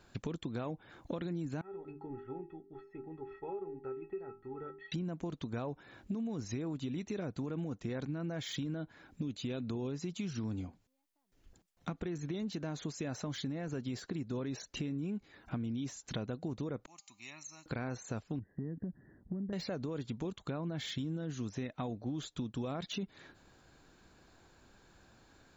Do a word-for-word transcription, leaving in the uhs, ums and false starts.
de Portugal organizaram em conjunto o segundo Fórum da Literatura China-Portugal no Museu de Literatura Moderna na China no dia doze de junho. A presidente da Associação Chinesa de Escritores, Tianyin, a ministra da Cultura Portuguesa, Graça Fonseca, o embaixador de Portugal na China, José Augusto Duarte,